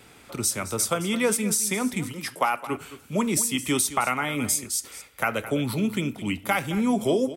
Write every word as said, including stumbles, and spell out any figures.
quatrocentas famílias em cento e vinte e quatro municípios paranaenses. Cada conjunto inclui carrinho, roupa